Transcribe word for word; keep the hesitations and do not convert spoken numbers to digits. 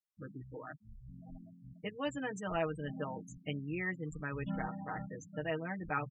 were before. It wasn't until I was an adult and years into my witchcraft practice that I learned about